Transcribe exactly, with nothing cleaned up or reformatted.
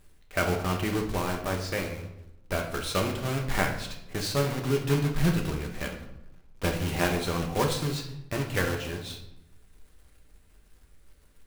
Cavalcanti replied by saying that for some time past his son had lived independently of him, that he had his own horses and carriages.